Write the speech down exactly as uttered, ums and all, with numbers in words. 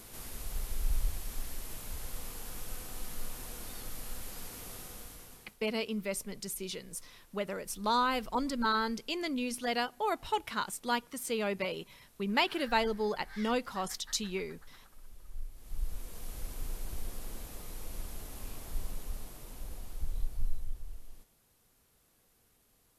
Better investment decisions, whether it's live, on demand, in the newsletter, or a podcast like the C O B. We make it available at no cost to you.